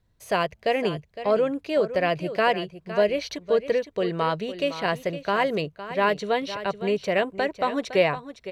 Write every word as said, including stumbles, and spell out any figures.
सातकर्णी और उनके उत्तराधिकारी वशिष्ठ पुत्र पुलमावी के शासनकाल में राजवंश अपने चरम पर पहुँच गया।